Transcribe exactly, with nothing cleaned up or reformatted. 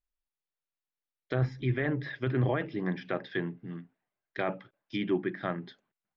Das Event wird in Reutlingen stattfinden, gab Guido bekannt.